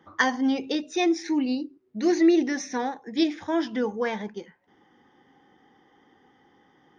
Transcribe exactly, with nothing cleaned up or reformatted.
Avenue Étienne Souly, douze mille deux cents Villefranche-de-Rouergue